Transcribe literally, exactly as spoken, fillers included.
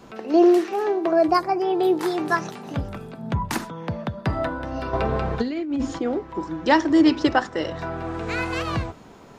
L'émission Bredard et les pieds par terre. L'émission pour garder les pieds par terre.